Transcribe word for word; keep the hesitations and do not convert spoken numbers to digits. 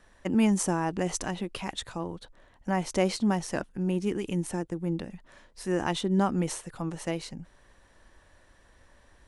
It me inside lest I should catch cold, and I stationed myself immediately inside the window so that I should not miss the conversation.